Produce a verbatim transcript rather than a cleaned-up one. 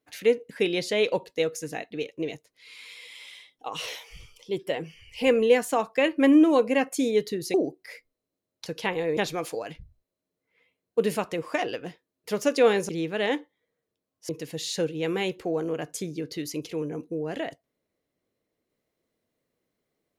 för det skiljer sig, och det är också så här, du vet, ni vet, ja, lite hemliga saker, men några tiotusen bok så kan jag ju, kanske man får. Och du fattar ju själv, trots att jag är en skrivare som inte försörjer mig på några tiotusen kronor om året.